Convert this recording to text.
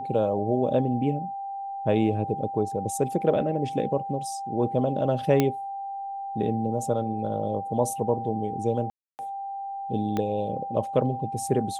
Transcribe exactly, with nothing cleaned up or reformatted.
فكره وهو امن بيها، هي هتبقى كويسه. بس الفكره بقى ان انا مش لاقي بارتنرز، وكمان انا خايف لان مثلا آه، في مصر برضو م- زي ما انت ال- الافكار ممكن تتسرب